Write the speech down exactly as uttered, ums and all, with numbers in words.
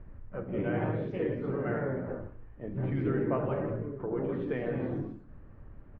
of the United States of America and to the republic for which it stands,